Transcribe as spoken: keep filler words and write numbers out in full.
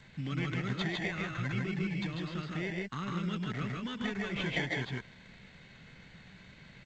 મને ડર છે કે આ ઘણી બધી ઇજાઓ સાથે આ રમત રફમાં ફેરવાઈ શકે છે.